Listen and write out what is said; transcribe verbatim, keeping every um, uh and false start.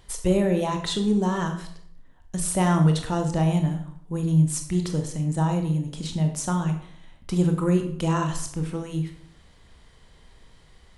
Sperry actually laughed, a sound which caused Diana, waiting in speechless anxiety in the kitchen outside, to give a great gasp of relief.